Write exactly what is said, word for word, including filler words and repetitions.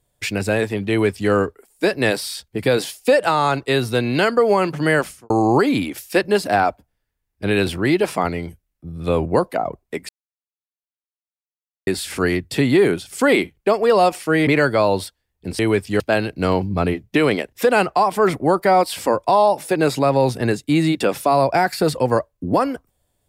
has anything to do with your fitness, because FitOn is the number one premier free fitness app, and it is redefining the workout experience. Is free to use. Free. Don't we love free? Meet our goals and see with your spend no money doing it. FitOn offers workouts for all fitness levels and is easy to follow. Access over one